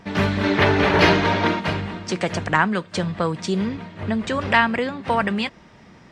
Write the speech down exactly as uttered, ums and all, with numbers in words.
ជាកិច្ចចាប់ផ្ដើមលោកជឹង ពៅជីន នឹងជួនដើមរឿងព័ត៌មាន